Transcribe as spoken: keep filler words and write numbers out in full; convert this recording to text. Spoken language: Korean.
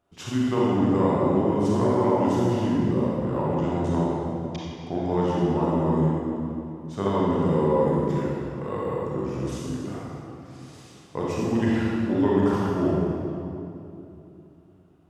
축인당입니다. 오늘은 사랑하는 우리 생신입니다. 네, 아버지 항상 건강하시고 많이 많이 사랑합니다. 이렇게 아, 보여주셨습니다. 아, 충분히 공감이 가고